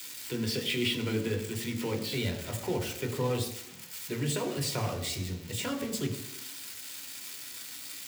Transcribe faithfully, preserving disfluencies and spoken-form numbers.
than the situation about the, the three points. Yeah, of course, because the result at the start of the season, the Champions League,